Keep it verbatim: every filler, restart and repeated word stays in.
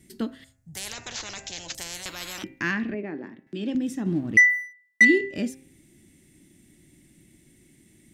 de la persona a quien ustedes le vayan a regalar. Miren, mis amores, y es